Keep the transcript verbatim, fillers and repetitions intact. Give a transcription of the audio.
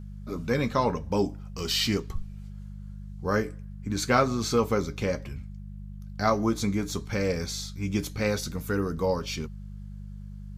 They didn't call it a boat, a ship, right? He disguises himself as a captain, outwits and gets a pass. He gets past the Confederate guard ship.